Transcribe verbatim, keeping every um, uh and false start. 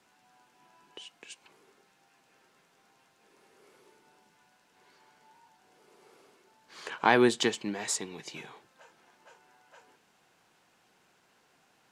Just, just I was just messing with you.